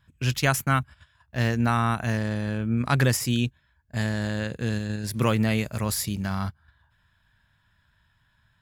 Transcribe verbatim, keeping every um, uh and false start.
rzecz jasna na agresji zbrojnej Rosji na